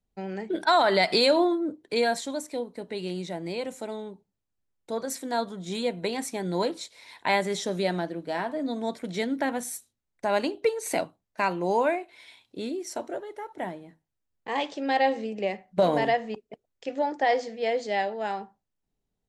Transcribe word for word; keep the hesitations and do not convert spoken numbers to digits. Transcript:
né? Olha, eu, eu- as chuvas que eu, que eu peguei em janeiro foram todas final do dia, bem assim à noite. Aí às vezes chovia à madrugada e no, no outro dia não tava, tava limpinho o céu. Calor e só aproveitar a praia. Ai, que maravilha, que Bom, maravilha. Que vontade de viajar, uau.